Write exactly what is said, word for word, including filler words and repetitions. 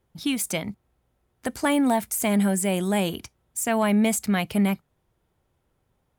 Houston. The plane left San Jose late, so I missed my connect.